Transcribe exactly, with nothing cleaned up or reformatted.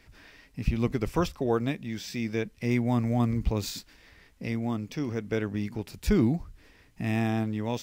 If you look at the first coordinate, you see that a one one plus a one two had better be equal to two. And you also